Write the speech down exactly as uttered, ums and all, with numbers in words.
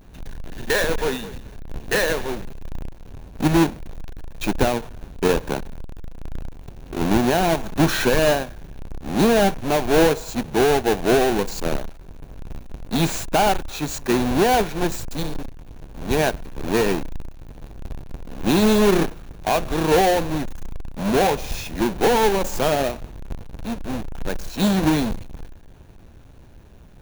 Левый, левый. Или читал это. У меня в душе ни одного седого волоса, и старческой нежности нет в ней. Мир огромный мощью голоса, и был красивый